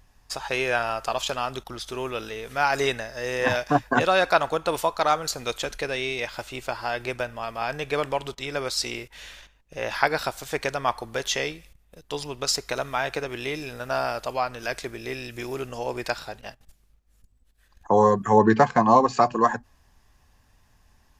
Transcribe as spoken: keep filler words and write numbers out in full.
صح ايه، انا متعرفش انا عندي كوليسترول ولا ايه، ما علينا. ايه, ايه رأيك؟ انا كنت بفكر اعمل سندوتشات كده ايه خفيفة، ح- جبن، مع, مع ان الجبن برضو تقيلة، بس إيه إيه حاجة خفيفة كده مع كوباية شاي تظبط بس الكلام معايا كده بالليل، لان انا طبعا الاكل بالليل بيقول ان هو بيتخن يعني. هو هو بيتخن اه، بس ساعات الواحد